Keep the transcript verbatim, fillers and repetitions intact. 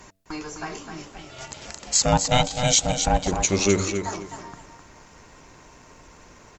смотреть хищники чужих.